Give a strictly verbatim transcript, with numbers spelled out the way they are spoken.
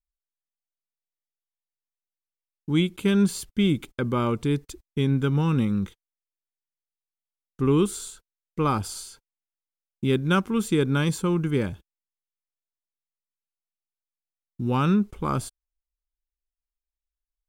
We can speak about it in the morning. Plus, plus. Jedna plus jedna jsou dvě. One plus